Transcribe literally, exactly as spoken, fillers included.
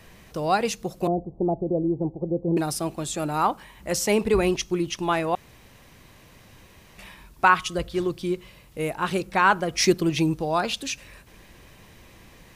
Por quanto se materializam por determinação constitucional, é sempre o ente político maior, parte daquilo que é, arrecada a título de impostos,